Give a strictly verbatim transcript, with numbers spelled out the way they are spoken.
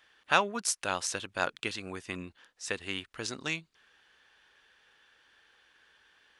How wouldst thou set about getting within? Said he presently.